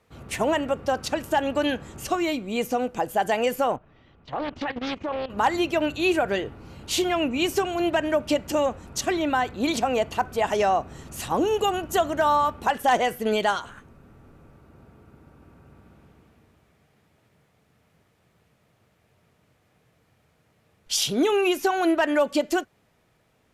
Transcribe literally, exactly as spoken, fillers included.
경안북도 철산군 서해 위성 발사장에서 정찰 위성 만리경 일 호를 신형 위성 운반 로켓 천리마 일 형에 탑재하여 성공적으로 발사했습니다. 신형 위성 운반 로켓